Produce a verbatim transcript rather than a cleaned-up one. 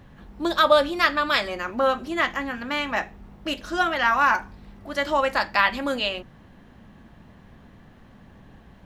มึงเอาเบอร์พี่นัทมาใหม่เลยนะเบอร์พี่นัทอันนั้นแม่งแบบปิดเครื่องไปแล้วอ่ะกูจะโทรไปจัดการให้มึงเอง